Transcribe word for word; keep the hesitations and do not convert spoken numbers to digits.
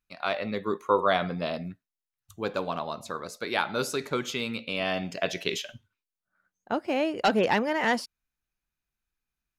uh, in the group program and then with the one-on-one service. But yeah, mostly coaching and education. Okay. Okay. I'm going to ask